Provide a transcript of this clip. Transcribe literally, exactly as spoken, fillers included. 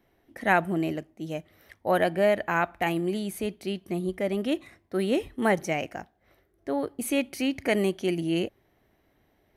ख़राब होने लगती है और अगर आप टाइमली इसे ट्रीट नहीं करेंगे तो ये मर जाएगा। तो इसे ट्रीट करने के लिए